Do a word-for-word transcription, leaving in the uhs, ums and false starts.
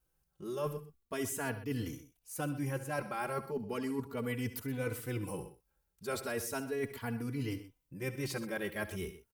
Love पैसा डिल्ली सन् दुई हजार बाह्रको बलिउड कमेडी थ्रिलर फिल्म हो जसलाई सञ्जय खान्डुरीले निर्देशन गरेका थिए।